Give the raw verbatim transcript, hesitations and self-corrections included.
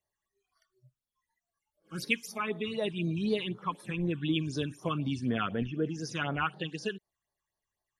Und es gibt zwei Bilder, die mir im Kopf hängen geblieben sind von diesem Jahr. Wenn ich über dieses Jahr nachdenke, es sind